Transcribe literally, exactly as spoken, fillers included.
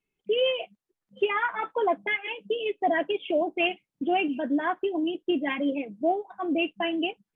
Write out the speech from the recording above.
कि क्या आपको लगता है कि इस तरह के शो से जो एक बदलाव की उम्मीद की जा रही है वो हम देख पाएंगे?